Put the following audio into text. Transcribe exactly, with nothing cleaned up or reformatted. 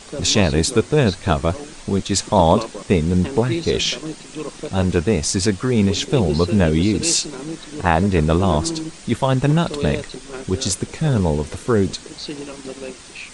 The shell is the third cover, which is hard, thin and blackish. Under this is a greenish film of no use. And in the last, you find the nutmeg, which is the kernel of the fruit.